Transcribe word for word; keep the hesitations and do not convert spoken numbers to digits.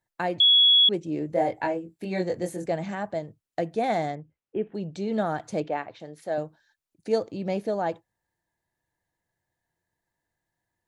I with you that I fear that this is going to happen again if we do not take action. So feel you may feel like